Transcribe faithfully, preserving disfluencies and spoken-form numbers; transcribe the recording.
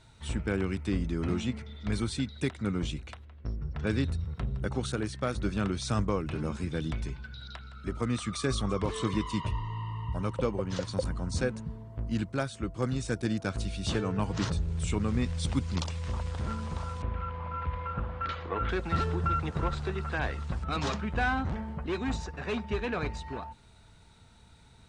Supériorité idéologique, mais aussi technologique. Très vite, la course à l'espace devient le symbole de leur rivalité. Les premiers succès sont d'abord soviétiques. En octobre mille neuf cent cinquante-sept, ils placent le premier satellite artificiel en orbite, surnommé Sputnik. Волшебный спутник не просто летает. Un mois plus tard, les Russes réitéraient leur exploit.